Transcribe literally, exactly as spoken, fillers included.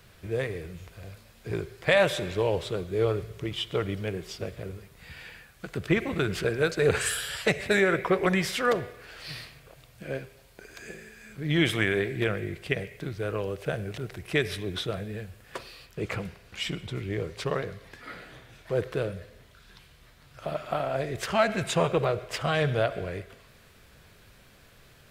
today. And uh, the pastors all said they ought to preach thirty minutes, that kind of thing. But the people didn't say that. They, they ought to quit when he's through. Uh, usually, they, you know, you can't do that all the time. You let the kids loose on you. They come shooting through the auditorium. But uh, uh, it's hard to talk about time that way.